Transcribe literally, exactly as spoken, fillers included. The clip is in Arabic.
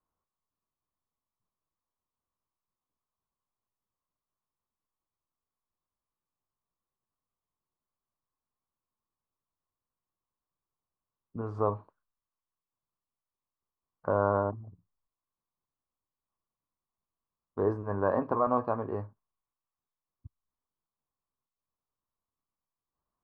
بالظبط. آه. بإذن الله. انت بقى ناوي تعمل ايه؟